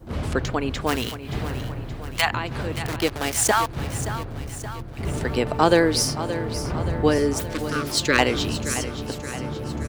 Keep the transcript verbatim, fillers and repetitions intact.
for twenty twenty, that I could forgive myself, I could forgive others, was the strategy.